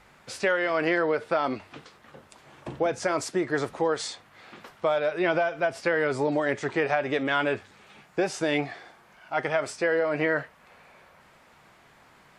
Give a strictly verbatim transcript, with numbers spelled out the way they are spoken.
Stereo in here with um, Wet Sound speakers, of course, but uh, you know, that, that stereo is a little more intricate, had to get mounted. This thing, I could have a stereo in here,